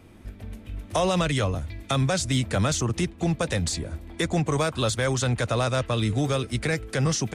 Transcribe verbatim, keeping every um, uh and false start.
Hola, Mariola. Em vas dir que m'ha sortit competència. He comprovat les veus en català d'Apple i Google i crec que no supera